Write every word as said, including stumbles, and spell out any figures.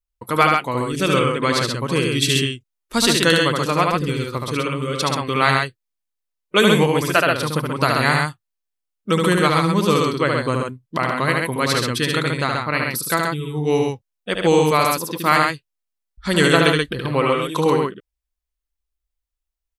Các bạn có ý rất lớn để Bài Chấm có thể duy trì, phát triển kênh và cho ra mắt thêm nhiều sản phẩm chất lượng nữa trong tương lai. Link ủng hộ mình sẽ đặt ở trong phần mô tả nha. Đừng quên vào hai mươi mốt giờ thứ bảy hàng tuần, bạn có hẹn cùng Bài Chấm trên các nền tảng phát hành podcast như Google, Apple và Spotify. Hãy nhớ đăng lịch để không bỏ lỡ những cơ hội